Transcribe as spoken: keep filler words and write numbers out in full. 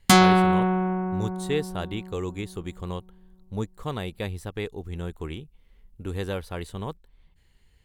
দুহেজাৰ চাৰি চনত মুঝছে শাদী কাৰোগি ছবিখনত মুখ্য নায়িকা হিচাপে অভিনয় কৰি দুহেজাৰ চাৰি চনত